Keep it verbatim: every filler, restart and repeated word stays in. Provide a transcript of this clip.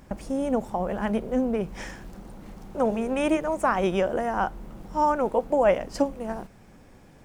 พี่หนูขอเวลานิดนึงดิหนูมีหนี้ที่ต้องจ่ายอีกเยอะเลยอะพ่อหนูก็ป่วยอะช่วงเนี้ย